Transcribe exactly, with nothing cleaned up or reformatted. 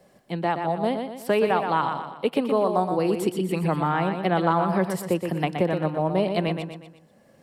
In that moment, say it out loud. It can go a long way to easing her mind and allowing her to stay connected in the moment and in